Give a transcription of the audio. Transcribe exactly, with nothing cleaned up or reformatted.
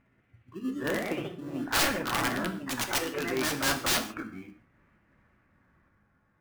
Diese finden im Allgemeinen in abgelegener Sandgebiet.